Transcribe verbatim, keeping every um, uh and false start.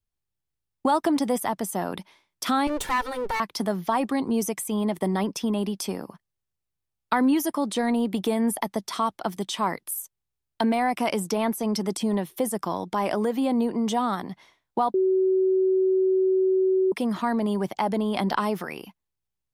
Welcome to this episode, time traveling back to the vibrant music scene of the nineteen eighty-two. Our musical journey begins at the top of the charts. America is dancing to the tune of Physical by Olivia Newton-John, while harmony with Ebony and Ivory.